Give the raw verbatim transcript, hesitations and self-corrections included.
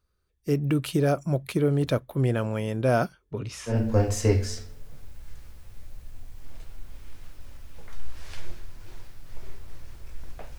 eddukira mu kilomita kkumi na mwenda buli ssaawa.